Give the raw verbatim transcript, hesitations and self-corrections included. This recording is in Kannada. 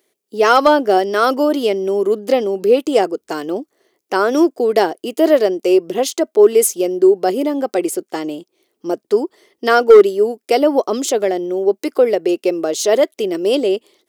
ಯಾವಾಗ ನಾಗೋರಿಯನ್ನು ರುದ್ರನು ಭೇಟಿಯಾಗುತ್ತಾನೋ, ತಾನೂ ಕೂಡ ಇತರರಂತೆ ಭ್ರಷ್ಟ ಪೊಲೀಸ್ ಎಂದು ಬಹಿರಂಗಪಡಿಸುತ್ತಾನೆ ಮತ್ತು ನಾಗೋರಿಯು ಕೆಲವು ಅಂಶಗಳನ್ನು ಒಪ್ಪಿಕೊಳ್ಳಬೇಕೆಂಬ ಷರತ್ತಿನ ಮೇಲೆ